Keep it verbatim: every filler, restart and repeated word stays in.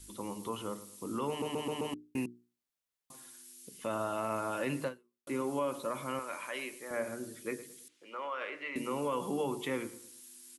وتمنتاشر كلهم. فانت دلوقتي هو بصراحه انا حقيقي فيها هانز فليك ان هو قدر ان هو هو وتشافي